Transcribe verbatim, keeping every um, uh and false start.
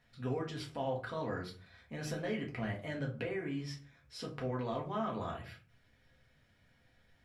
Gorgeous fall colors, and it's a native plant, and the berries support a lot of wildlife.